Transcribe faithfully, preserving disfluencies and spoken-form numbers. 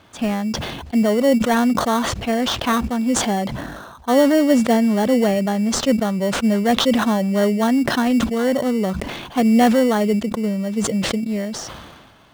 hand, and the little brown cloth parish cap on his head. Oliver was then led away by Mister Bumble from the wretched home where one kind word or look had never lighted the gloom of his infant years.